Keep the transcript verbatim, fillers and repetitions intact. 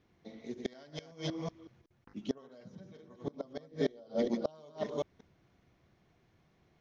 este año y quiero agradecerle profundamente al diputado que